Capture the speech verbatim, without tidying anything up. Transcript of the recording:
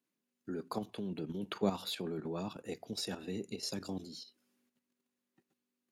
Le canton de Montoire-sur-le-Loir est conservé et s'agrandit.